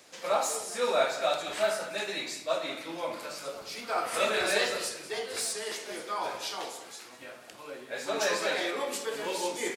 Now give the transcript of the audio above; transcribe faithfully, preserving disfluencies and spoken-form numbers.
Prasts cilvēks, kāds jūs esat, nedrīkst vadīt domu. Tas šitāds netis sēž pie galda šausmas. Es vēlēs, ka ir rums, bet es